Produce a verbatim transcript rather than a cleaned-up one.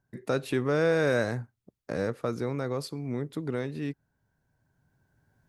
A expectativa é, é fazer um negócio muito grande